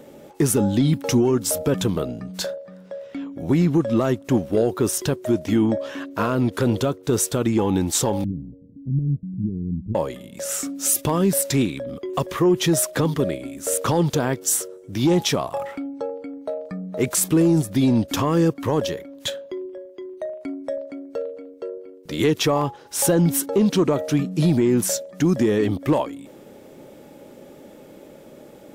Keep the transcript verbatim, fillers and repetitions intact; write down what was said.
is a leap towards betterment. We would like to walk a step with you and conduct a study on insomnia amongst your employees. Spice team approaches companies, contacts the H R, explains the entire project. The H R sends introductory emails to their employee.